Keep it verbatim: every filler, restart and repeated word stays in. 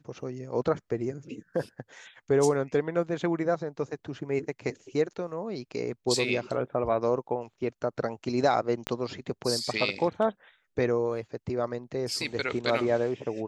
pues oye, otra experiencia. Pero bueno, en términos de seguridad, entonces tú sí me dices que es cierto, ¿no? Y que puedo Sí, viajar a El Salvador con cierta tranquilidad. En todos sitios pueden pasar sí, cosas, pero efectivamente es sí, un pero, destino a pero día de hoy seguro.